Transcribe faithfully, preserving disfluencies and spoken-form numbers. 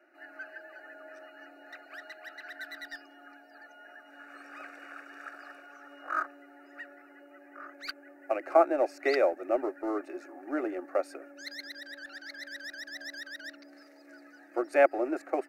On a continental scale, the number of birds is really impressive. For example, in this coastal